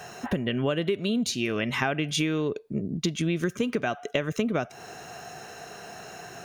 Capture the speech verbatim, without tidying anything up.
happened and what did it mean to you? And how did you, did you ever think about, ever think about that?